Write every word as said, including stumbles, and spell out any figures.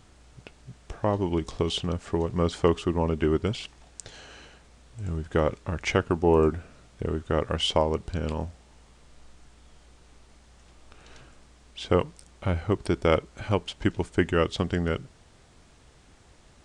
Probably close enough for what most folks would want to do with this. And we've got our checkerboard, there we've got our solid panel. So I hope that that helps people figure out something that